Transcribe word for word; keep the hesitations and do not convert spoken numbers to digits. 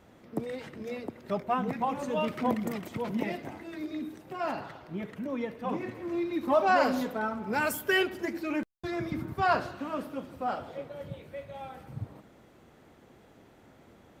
Nie, nie, to pan nie podszedł i kopnął człowieka. Nie pluj mi w twarz. Nie pluje to. Nie pluj mi w twarz. Pan. Następny, który pluje mi w twarz, prosto w twarz.